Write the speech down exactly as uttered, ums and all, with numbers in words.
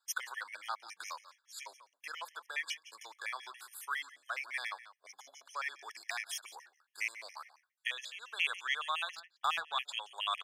Discovery and Apple Go. So get off the bench and go download for free right now on Google Play or the App Store. Game on. As you may have realized, I watch a lot of